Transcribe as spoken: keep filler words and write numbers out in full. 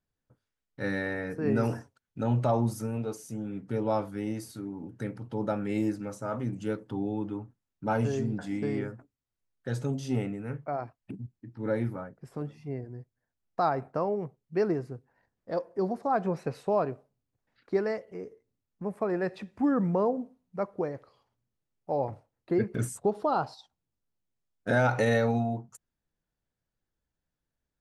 É, sei. não não tá usando assim pelo avesso o tempo todo a mesma, sabe? O dia todo, mais de um Sei, sei. dia. Questão de higiene, né? Ah, E por aí vai. questão de higiene. Tá, então, beleza. Eu, eu vou falar de um acessório que ele é, é, vou falar, ele é tipo o irmão da cueca. Ó, ok? Ficou fácil. É, é o